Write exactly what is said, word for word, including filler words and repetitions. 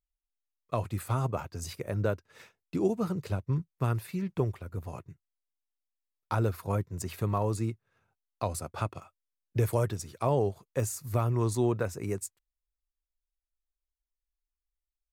Auch die Farbe hatte sich geändert, die oberen Klappen waren viel dunkler geworden. Alle freuten sich für Mausi, außer Papa. Der freute sich auch, es war nur so, dass er jetzt